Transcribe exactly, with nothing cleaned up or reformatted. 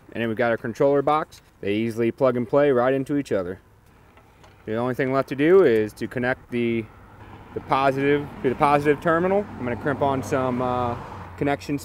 And then we got our controller box. They easily plug and play right into each other. The only thing left to do is to connect the, the positive to the positive terminal. I'm going to crimp on some uh, connection